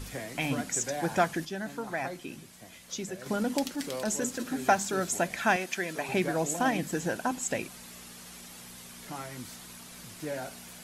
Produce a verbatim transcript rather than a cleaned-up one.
Angst with Doctor Jennifer Radke. She's a clinical pro- assistant professor of psychiatry and behavioral sciences at Upstate. Times depth